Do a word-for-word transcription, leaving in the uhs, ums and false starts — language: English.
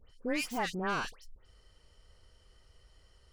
Whose had not?